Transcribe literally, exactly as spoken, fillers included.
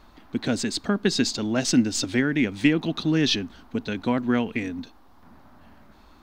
because its purpose is to lessen the severity of vehicle collision with the guardrail end.